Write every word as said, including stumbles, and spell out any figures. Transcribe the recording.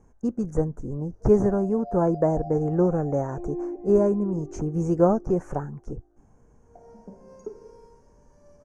I bizantini chiesero aiuto ai berberi loro alleati e ai nemici visigoti e franchi.